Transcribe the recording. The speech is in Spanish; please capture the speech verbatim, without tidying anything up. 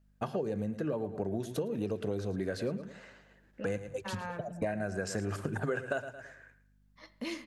Obviamente lo hago por gusto y el otro es obligación, pero me quito las Claro. ganas de hacerlo, la verdad.